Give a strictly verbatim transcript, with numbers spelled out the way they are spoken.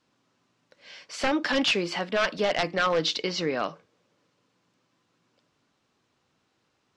Some countries have not yet acknowledged Israel.